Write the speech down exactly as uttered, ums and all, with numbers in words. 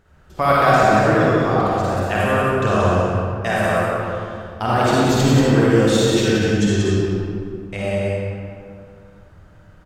Podcast I've never done, podcast I've ever done, ever. On iTunes, TuneIn Radio, Stitcher, YouTube, and